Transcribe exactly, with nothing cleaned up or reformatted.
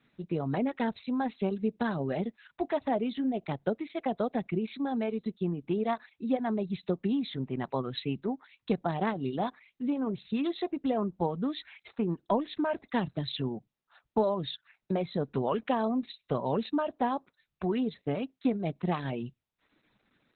Βελτιωμένα καύσιμα Selvi Power που καθαρίζουν εκατό τοις εκατό τα κρίσιμα μέρη του κινητήρα για να μεγιστοποιήσουν την απόδοσή του και παράλληλα δίνουν χίλιους επιπλέον πόντους στην All Smart κάρτα σου. Πώς? Μέσω του All Counts στο All Smart App που ήρθε και μετράει.